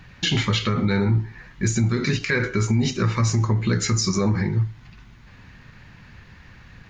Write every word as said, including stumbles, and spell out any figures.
Menschenverstand nennen, ist in Wirklichkeit das Nichterfassen komplexer Zusammenhänge.